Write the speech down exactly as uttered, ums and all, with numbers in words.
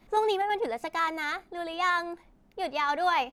พรุ่งนี้มันเป็นวันหยุดราชการนะรู้หรือยังหยุดยาวด้วย